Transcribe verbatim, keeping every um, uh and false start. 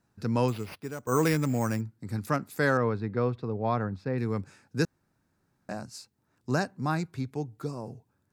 to Moses, get up early in the morning and confront Pharaoh as he goes to the water and say to him, this says, let my people go,